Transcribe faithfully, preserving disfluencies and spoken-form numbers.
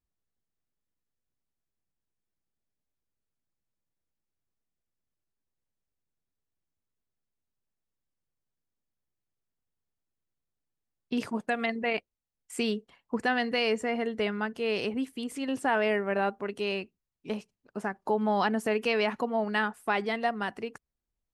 Y justamente, sí, justamente ese es el tema que es difícil saber, ¿verdad? Porque es, o sea, como, a no ser que veas como una falla en la Matrix,